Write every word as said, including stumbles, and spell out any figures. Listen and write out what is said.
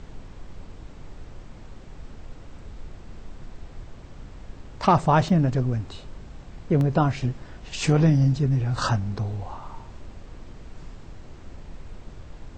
他发现了这个问题，因为当时学楞严经的人很多啊。